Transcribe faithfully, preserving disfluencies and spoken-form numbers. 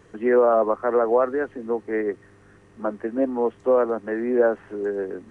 lleva a bajar la guardia, sino que mantenemos todas las medidas eh,